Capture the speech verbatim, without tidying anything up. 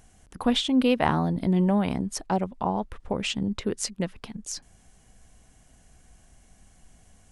The question gave Alan an annoyance out of all proportion to its significance.